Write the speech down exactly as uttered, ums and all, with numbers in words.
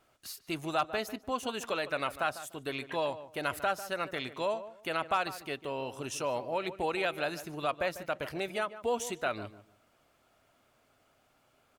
Στη Βουδαπέστη πόσο δύσκολα ήταν να φτάσεις στον τελικό και να φτάσεις σε ένα τελικό και να πάρεις και το χρυσό? Όλη η πορεία δηλαδή στη Βουδαπέστη, τα παιχνίδια, πώς ήταν?